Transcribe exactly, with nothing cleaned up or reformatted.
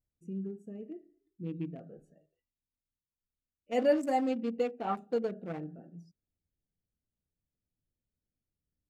single-sided, maybe double-sided. Errors I may detect after the trial balance.